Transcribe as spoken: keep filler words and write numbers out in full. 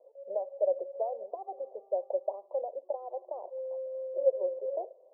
Naš rodoslovni zavodi se oko zakona i prava carstva i odluči se